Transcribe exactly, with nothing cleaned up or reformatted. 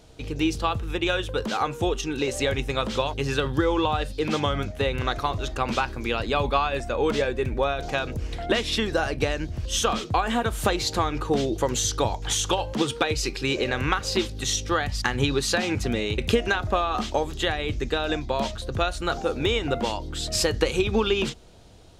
these type of videos, but unfortunately it's the only thing I've got. This is a real life in the moment thing, and I can't just come back and be like, yo guys, the audio didn't work, um let's shoot that again. So I had a FaceTime call from Scott. Scott was basically in a massive distress, and he was saying to me, the kidnapper of Jade, the girl in box, the person that put me in the box, said that he will leave